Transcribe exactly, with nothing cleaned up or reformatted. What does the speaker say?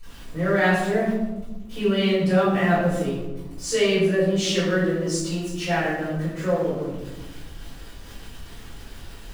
Thereafter, he lay in dumb apathy, save that he shivered and his teeth chattered uncontrollably.